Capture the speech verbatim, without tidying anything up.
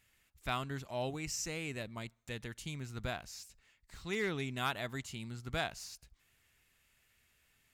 Founders always say that my that their team is the best. Clearly, not every team is the best.